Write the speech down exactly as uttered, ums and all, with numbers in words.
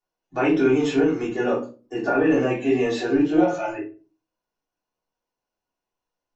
Bahitu egin zuen Mikelot, eta bere nahikirien zerbitzura jarri.